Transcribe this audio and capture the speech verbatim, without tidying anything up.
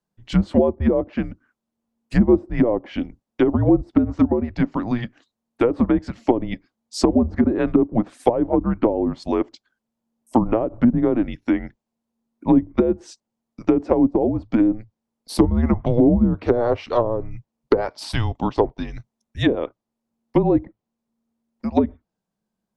Just want the auction. Give us the auction. Everyone spends their money differently. That's what makes it funny. Someone's going to end up with five hundred dollars left for not bidding on anything. Like, that's that's how it's always been. Someone's going to blow their cash on bat soup or something. Yeah. But, like, like,